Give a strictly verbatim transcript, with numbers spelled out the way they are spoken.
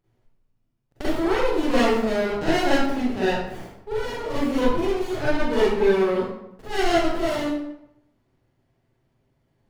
As long as you guys know, I have two pets. One is a peach and a big girl. Hey, okay.